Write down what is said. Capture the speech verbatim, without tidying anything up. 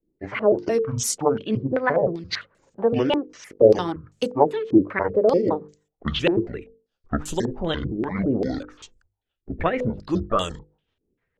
How open store in the lounge. The lamps on. It doesn't crack at all. Exactly. The floor plan really works. The place is good fun.